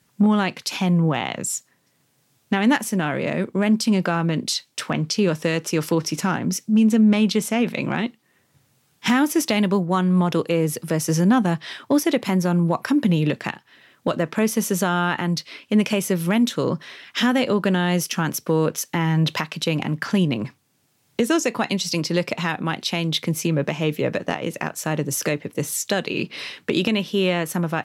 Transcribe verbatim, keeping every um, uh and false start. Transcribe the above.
more like ten wears. Now, in that scenario, renting a garment twenty or thirty or forty times means a major saving, right? How sustainable one model is versus another also depends on what company you look at, what their processes are, and in the case of rental, how they organise transports and packaging and cleaning. It's also quite interesting to look at how it might change consumer behaviour, but that is outside of the scope of this study. But you're going to hear some of our